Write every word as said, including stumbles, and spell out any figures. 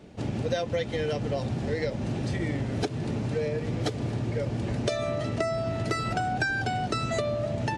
without breaking it up at all. Here we go. Two, ready, go.